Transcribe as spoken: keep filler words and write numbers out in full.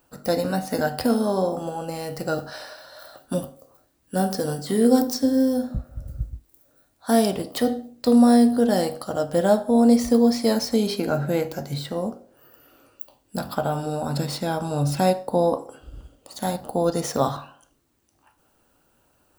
わかりますが、今日もね、てか、もう、なんつうの、じゅうがつ入るちょっと前ぐらいからべらぼうに過ごしやすい日が増えたでしょ？だからもう私はもう最高、最高ですわ。